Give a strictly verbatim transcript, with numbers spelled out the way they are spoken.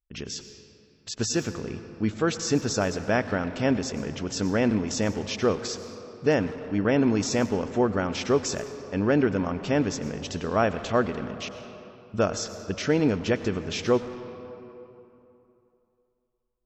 Specifically, we first synthesize a background canvas image with some randomly sampled strokes. Then, we randomly sample a foreground stroke set, and render them on canvas image to derive a target image. Thus, the training objective of the stroke